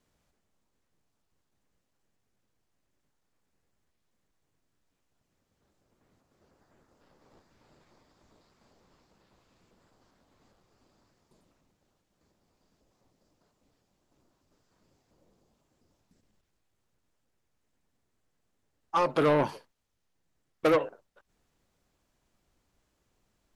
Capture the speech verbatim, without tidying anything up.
Ah, pero, pero,